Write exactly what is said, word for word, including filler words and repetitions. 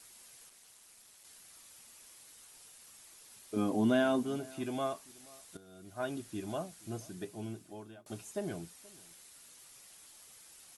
Ee, onay aldığın firma e, hangi firma? Nasıl? Be- Onun orada yapmak istemiyor musun?